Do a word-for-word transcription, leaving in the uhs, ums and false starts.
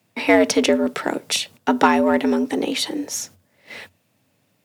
heritage of reproach, a byword among the nations.